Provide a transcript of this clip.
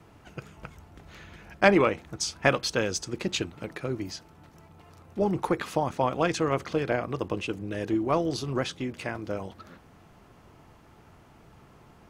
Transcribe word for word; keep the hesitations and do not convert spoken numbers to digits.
Anyway, let's head upstairs to the kitchen at Covey's. One quick firefight later, I've cleared out another bunch of ne'er-do-wells and rescued Candel.